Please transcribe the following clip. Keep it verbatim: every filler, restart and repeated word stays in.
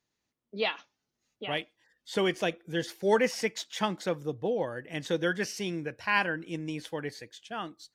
Yeah. yeah. Right. So it's like there's four to six chunks of the board. And so they're just seeing the pattern in these four to six chunks.